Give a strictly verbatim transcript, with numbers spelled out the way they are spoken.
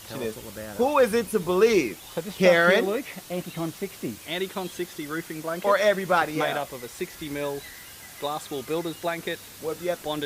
Tell us all about Who it. is it to believe? So this Karen, here, Luke, Anticon sixty. Anticon sixty roofing blanket. Or everybody, it's yeah. made up of a sixty mil glass wool builder's blanket. What, yep. Bonded